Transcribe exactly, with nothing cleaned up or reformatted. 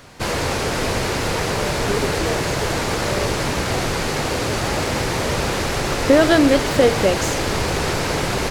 Höre mit Feldwechsel.